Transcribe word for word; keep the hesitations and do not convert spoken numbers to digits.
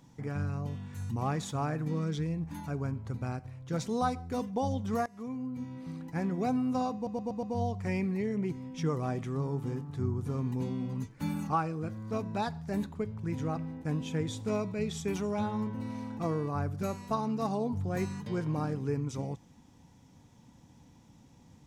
gal, my side was in, I went to bat just like a bold dragoon, and when the ball came near me, sure I drove it to the moon. I let the bat then quickly drop, then chased the bases round, arrived upon the home plate with my limbs all